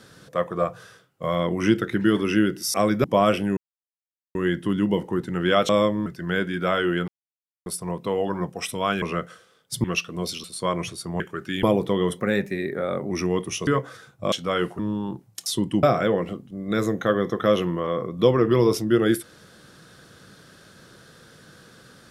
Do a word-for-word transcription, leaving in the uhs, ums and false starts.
Tako da uh, užitak je bio doživjeti, ali da pažnju i tu ljubav koju ti navijači, ti mediji daju jednostavno to ogromno poštovanje, može smimaš kad nosiš to stvarno što se može, koje ti malo toga usprediti uh, u životu što uh, znači daju koji su tu. Da, evo, ne znam kako da to kažem, uh, dobro je bilo da sam bio na isto